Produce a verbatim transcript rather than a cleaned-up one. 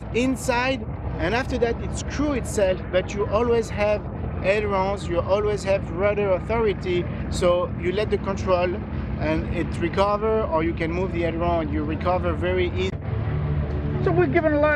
inside, and after that it screws itself, but you always have ailerons, you always have rudder authority, so you let the control and it recover, or you can move the aileron and you recover very easily. So we've given a lot